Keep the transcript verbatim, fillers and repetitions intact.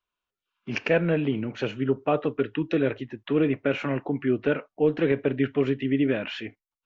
Il kernel Linux è sviluppato per tutte le architetture di personal computer oltre che per dispositivi diversi.